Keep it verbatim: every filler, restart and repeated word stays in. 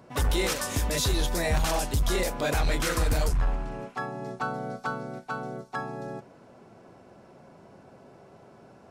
To get it, man, she just playing hard to get, but I'ma get it though.